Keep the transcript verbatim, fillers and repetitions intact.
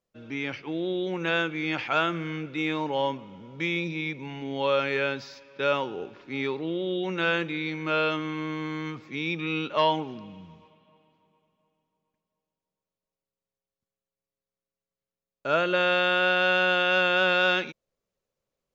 يسبحون بحمد ربهم ويستغفرون لمن في الأرض ألا